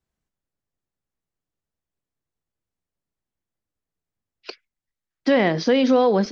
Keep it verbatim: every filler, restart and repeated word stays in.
对，所以说我现